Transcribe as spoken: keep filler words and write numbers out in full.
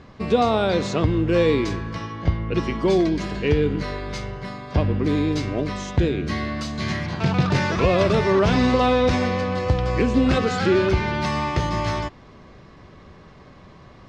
Die someday, but if he goes to heaven, probably won't stay. The blood of a rambler is never still.